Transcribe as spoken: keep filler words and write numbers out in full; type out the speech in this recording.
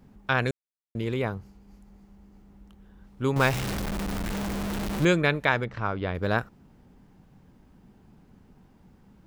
อ่านนี้หรือยังรู้ไหมเรื่องนั้นกลายเป็นข่าวใหญ่ไปแล้ว